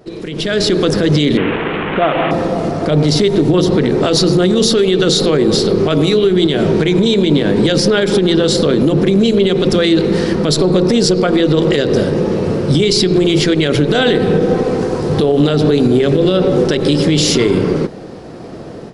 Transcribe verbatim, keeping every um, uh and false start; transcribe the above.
К причастию подходили. Как? Как действительно, Господи, осознаю свое недостоинство, помилуй меня, прими меня. Я знаю, что недостоин, но прими меня по твоей, поскольку Ты заповедал это. Если бы мы ничего не ожидали, то у нас бы не было таких вещей.